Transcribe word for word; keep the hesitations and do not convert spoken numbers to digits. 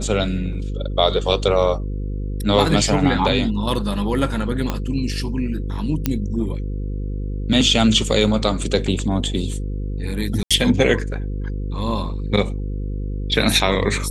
مثلا بعد فترة نقعد بعد مثلا الشغل يا عند عم أي. النهارده انا بقول لك انا باجي مقتول من الشغل هموت من الجوع. ماشي يا عم، نشوف أي مطعم فيه تكييف نقعد فيه. يا ريت يا عشان اسطى والله. درجتك. اه. عشان الحرارة.